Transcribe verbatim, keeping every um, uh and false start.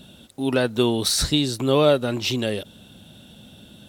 Ouladoù sriz noa d'an jinañ.